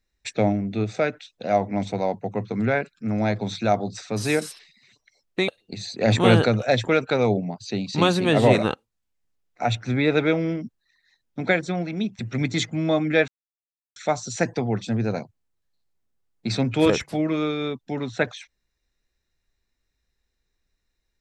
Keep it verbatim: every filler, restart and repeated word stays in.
questão de feito, é algo não saudável para o corpo da mulher, não é aconselhável de se fazer. Sim, Isso é a escolha de mas, cada, é a escolha de cada uma, sim, sim, mas sim. Agora, imagina, acho que devia de haver um, não quero dizer um limite, tipo, permitir que uma mulher faça sete abortos na vida dela. E são todos certo? por, eh, por sexo.